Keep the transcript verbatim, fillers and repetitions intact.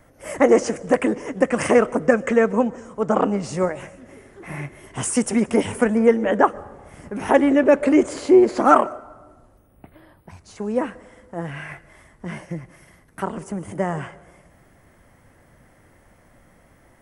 انا شفت داك داك الخير قدام كلابهم وضرني الجوع، حسيت بيه كيحفر ليا المعده بحال الا ما كليت شي شهر. واحد شويه قربت من حداه